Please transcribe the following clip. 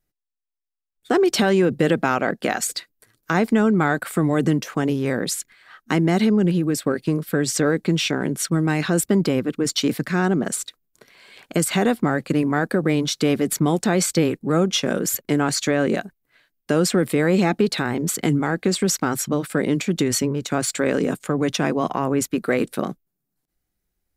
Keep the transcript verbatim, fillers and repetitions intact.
Let me tell you a bit about our guest. I've known Mark for more than twenty years. I met him when he was working for Zurich Insurance, where my husband David was chief economist. As head of marketing, Mark arranged David's multi-state road shows in Australia. Those were very happy times, and Mark is responsible for introducing me to Australia, for which I will always be grateful.